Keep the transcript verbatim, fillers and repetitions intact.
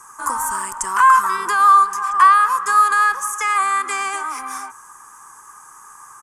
Googlefy dot com. I don't, I don't understand it.